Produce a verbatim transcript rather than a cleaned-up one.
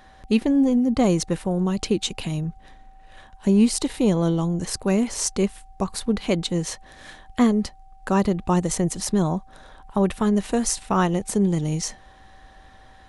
even in the days before my teacher came. I used to feel along the square, stiff boxwood hedges, and, guided by the sense of smell, I would find the first violets and lilies.